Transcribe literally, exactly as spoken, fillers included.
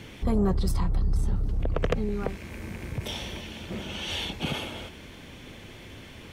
thing that just happened, so anyway.